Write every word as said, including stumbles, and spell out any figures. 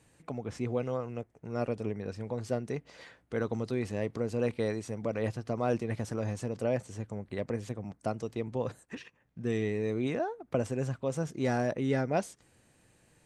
como que sí es bueno una, una retroalimentación constante, pero como tú dices, hay profesores que dicen, bueno, ya esto está mal, tienes que hacerlo desde cero otra vez, entonces como que ya precisa como tanto tiempo de, de vida para hacer esas cosas y, a- y además